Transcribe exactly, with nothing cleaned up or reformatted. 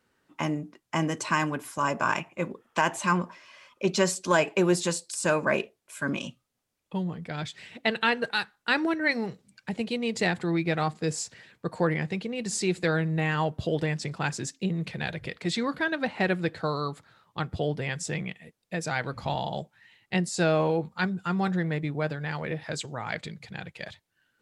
and, and the time would fly by. It, that's how it just like, it was just so right for me. Oh my gosh. And I, I I'm wondering, I think you need to, after we get off this recording, I think you need to see if there are now pole dancing classes in Connecticut, because you were kind of ahead of the curve on pole dancing, as I recall. And so I'm I'm wondering maybe whether now it has arrived in Connecticut.